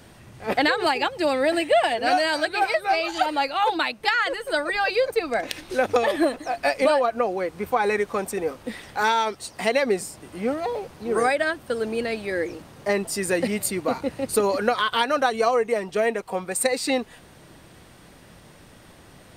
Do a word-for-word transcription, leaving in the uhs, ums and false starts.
And I'm like, I'm doing really good. And no, then I look no, at his no, page and I'm like, oh my God, this is a real YouTuber. No, uh, uh, you but, know what? No, wait, before I let you continue. Um, her name is Yuri? Roida Philomena Yuri. And she's a YouTuber. So no, I, I know that you're already enjoying the conversation.